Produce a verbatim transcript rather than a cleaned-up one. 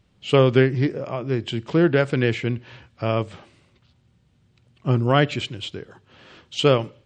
So the, uh, it's a clear definition of unrighteousness there. So